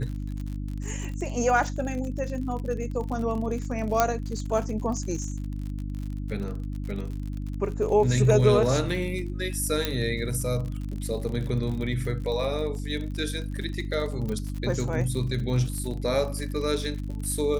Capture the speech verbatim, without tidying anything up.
Sim, e eu acho que também muita gente não acreditou quando o Amorim foi embora que o Sporting conseguisse. Foi não, foi não. Porque houve nem jogadores... com ele lá, nem, nem sem, é engraçado. O pessoal também, quando o Amorim foi para lá, havia muita gente que criticava, mas de repente ele começou a ter bons resultados e toda a gente começou